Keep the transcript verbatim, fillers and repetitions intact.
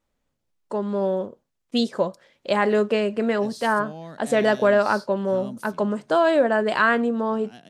como fijo. Es algo que, que me gusta hacer de acuerdo a cómo, a cómo estoy, ¿verdad? De ánimos y